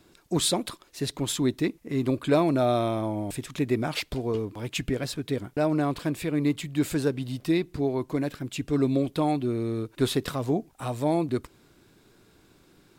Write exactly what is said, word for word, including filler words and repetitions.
au centre, c'est ce qu'on souhaitait. Et donc là, on a on fait toutes les démarches pour euh, récupérer ce terrain. Là, on est en train de faire une étude de faisabilité pour connaître un petit peu le montant de, de ces travaux avant de...